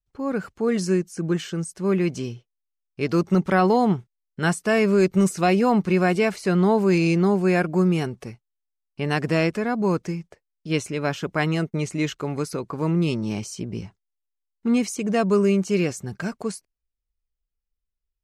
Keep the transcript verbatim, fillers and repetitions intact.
Порох пользуется большинство людей. Идут напролом, настаивают на своем, приводя все новые и новые аргументы. Иногда это работает, если ваш оппонент не слишком высокого мнения о себе. Мне всегда было интересно, как устроен